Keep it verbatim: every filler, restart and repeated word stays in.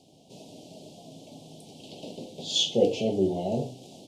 Stretch everywhere.